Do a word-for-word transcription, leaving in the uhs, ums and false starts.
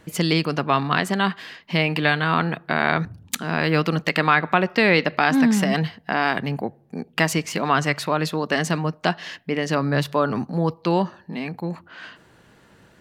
Itse liikuntavammaisena henkilönä on ö, ö, joutunut tekemään aika paljon töitä päästäkseen mm. ö, niin kuin käsiksi omaan seksuaalisuuteensa, mutta miten se on myös voinut muuttua niin kuin